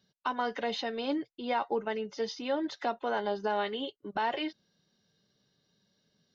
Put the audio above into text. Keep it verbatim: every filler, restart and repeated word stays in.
Amb el creixement hi ha urbanitzacions que poden esdevenir barris.